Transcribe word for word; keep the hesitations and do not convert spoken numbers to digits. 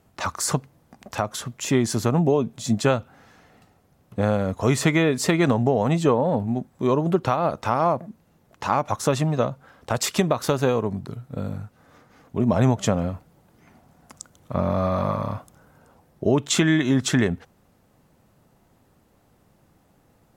닭 섭, 닭 섭취에 있어서는 뭐 진짜 예, 거의 세계 세계 넘버 원이죠. 뭐 여러분들 다 다 다 박사십니다. 다 치킨 박사세요, 여러분들. 예. 우리 많이 먹잖아요. 아, 오칠일칠 님.